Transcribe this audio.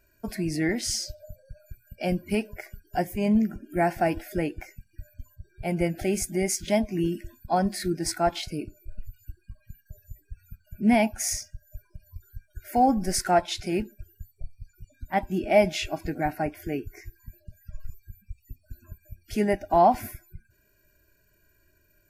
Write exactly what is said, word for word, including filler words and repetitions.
tweezers and pick a thin graphite flake, and then place this gently onto the Scotch tape. Next, fold the Scotch tape at the edge of the graphite flake. Peel it off